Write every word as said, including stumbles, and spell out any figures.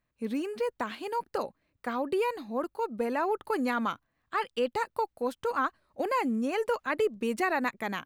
ᱨᱤᱱ ᱨᱮ ᱛᱟᱦᱮᱱ ᱚᱠᱛᱚ ᱠᱟᱹᱣᱰᱤᱭᱟᱱ ᱦᱚᱲ ᱠᱚ ᱵᱮᱞᱟᱹᱣᱩᱴ ᱠᱚ ᱧᱟᱢᱟ ᱟᱨ ᱮᱴᱟᱜ ᱠᱚ ᱠᱚᱥᱴᱚᱜᱼᱟ ᱚᱱᱟ ᱧᱮᱞ ᱫᱚ ᱟᱹᱰᱤ ᱵᱮᱡᱟᱨ ᱟᱱᱟᱜ ᱠᱟᱱᱟ ᱾